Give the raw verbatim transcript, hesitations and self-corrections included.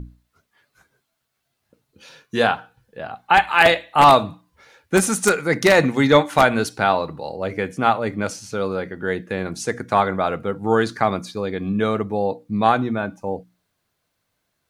Yeah, yeah. I, I, um, this is to, again, we don't find this palatable. Like, it's not like necessarily like a great thing. I'm sick of talking about it, but Rory's comments feel like a notable, monumental